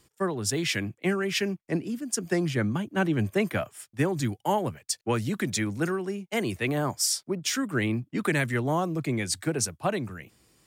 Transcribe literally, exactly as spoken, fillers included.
fertilization, aeration, and even some things you might not even think of. They'll do all of it, while you can do literally anything else. With TruGreen, you can have your lawn looking as good as a putting green.